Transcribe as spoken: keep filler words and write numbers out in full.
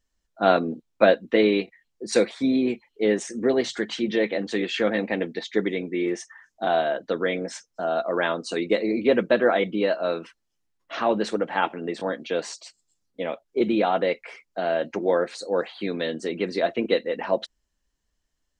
Um, but they, so he is really strategic. And so you show him kind of distributing these, uh, the rings uh, around. So you get, you get a better idea of how this would have happened. These weren't just, you know, idiotic uh, dwarfs or humans. It gives you, I think it, it helps